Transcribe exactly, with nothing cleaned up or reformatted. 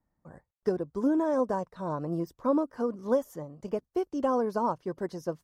Go to Blue Nile dot com and use promo code LISTEN to get fifty dollars off your purchase of